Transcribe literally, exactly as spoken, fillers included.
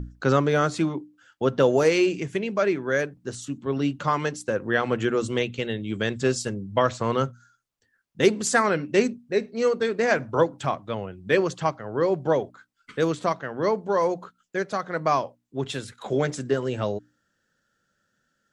Because I'm being honest with you, with the way, if anybody read the Super League comments that Real Madrid was making and Juventus and Barcelona, they sounded, they, they, you know, they, they had broke talk going. They was talking real broke. They was talking real broke. They're talking about, which is coincidentally hilarious.